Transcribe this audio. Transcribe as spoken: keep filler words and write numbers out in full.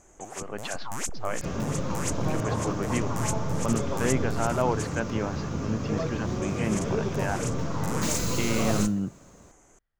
un poco de rechazo, ¿sabes? Porque pues vuelvo y digo, cuando tú te dedicas a labores creativas, donde tienes que usar tu ingenio para crear, eh,